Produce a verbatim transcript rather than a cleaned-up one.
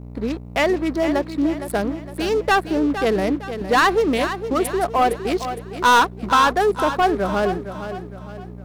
Shri L विजय लक्ष्मी संग तीनटा film केलनि जाहि में हुस्न और इश्क आ बादल सफल रहल।